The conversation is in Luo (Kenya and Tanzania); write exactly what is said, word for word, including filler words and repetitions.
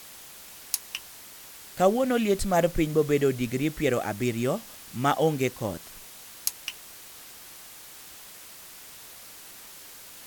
Kawuono liet mar piny bobedo digri piero abiriyo ma onge koth.